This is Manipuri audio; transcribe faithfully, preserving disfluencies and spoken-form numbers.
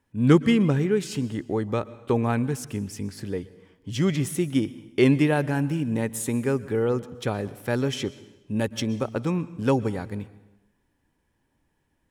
ꯅꯨꯄꯤ ꯃꯍꯩꯔꯣꯏꯁꯤꯡꯒꯤ ꯑꯣꯏꯕ ꯇꯣꯉꯥꯟꯕ ꯁ꯭ꯀꯤꯝꯁꯤꯡꯁꯨ ꯂꯩ꯫ ꯌꯨ ꯖꯤ ꯁꯤꯒꯤ Indira Gandhi net single girl child ꯐꯦꯂꯣꯁꯤꯞꯅꯆꯤꯡꯕ ꯑꯗꯨꯝ ꯂꯧꯕ ꯌꯥꯒꯅꯤ꯫